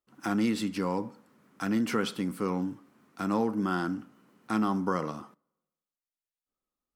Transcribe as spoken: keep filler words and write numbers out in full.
An Easy Job, An Interesting Film, An Old Man, An Umbrella.